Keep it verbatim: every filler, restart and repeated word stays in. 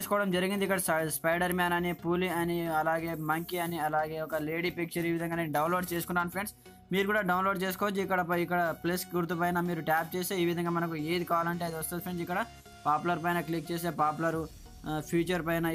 చేసుకోవడం జరిగింది. ఇక్కడ స్పైడర్ మ్యాన్ అని, పులి అని, అలాగే మంకీ అని, అలాగే ఒక లేడీ పిక్చర్ ఈ విధంగా నేను డౌన్లోడ్ చేసుకున్నాను ఫ్రెండ్స్. మీరు కూడా డౌన్లోడ్ చేసుకోవచ్చు. ఇక్కడ ఇక్కడ ప్లస్ గుర్తు పైన మీరు ట్యాప్ చేస్తే ఈ విధంగా మనకు ఏది కావాలంటే అది వస్తుంది ఫ్రెండ్స్. ఇక్కడ పాపులర్ పైన క్లిక్ చేస్తే పాపులర్, ఫ్యూచర్ పైన